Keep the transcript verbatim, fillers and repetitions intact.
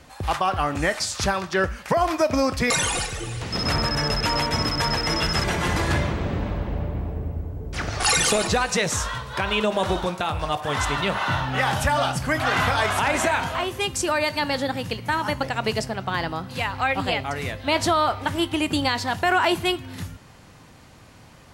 about our next challenger from the blue team. So, judges, kanino mapupunta ang mga points ninyo? Yeah, tell us quickly. Aiza! I think si Oriet nga medyo nakikiliti. Tama ba yung pagkakabigas ko ng pangalan mo? Yeah, Oriet. Okay. Oriet. Medyo nakikiliti nga siya. Pero I think